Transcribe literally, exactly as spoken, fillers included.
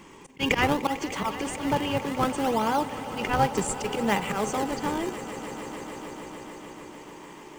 Think I don't like to talk to somebody every once in a while? Think I like to stick in that house all the time?